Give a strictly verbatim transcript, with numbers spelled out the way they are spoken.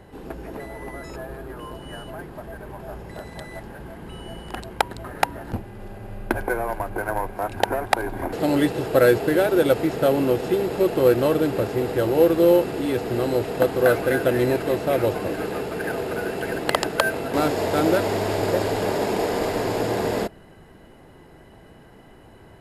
Estamos listos para despegar de la pista uno cinco, todo en orden, paciencia a bordo y estimamos cuatro horas treinta minutos a Boston. Más estándar.